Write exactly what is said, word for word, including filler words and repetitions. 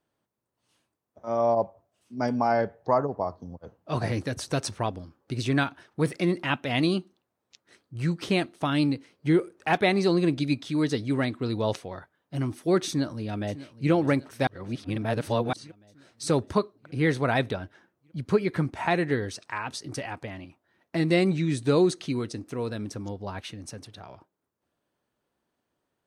Uh, my my private parking way. Okay, that's that's a problem because you're not within App Annie. You can't find your App Annie's only going to give you keywords that you rank really well for, and unfortunately, Ahmed, you don't rank that. So put here's what I've done: you put your competitors' apps into App Annie, and then use those keywords and throw them into Mobile Action and Sensor Tower.